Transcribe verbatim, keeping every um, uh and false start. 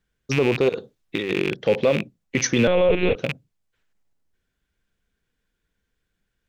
da burada e, toplam üç bina var zaten.